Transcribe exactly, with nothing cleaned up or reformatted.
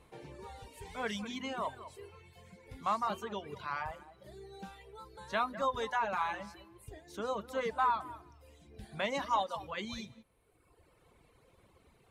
二零一六妈妈这个舞台，将各位带来所有最棒、美好的回忆。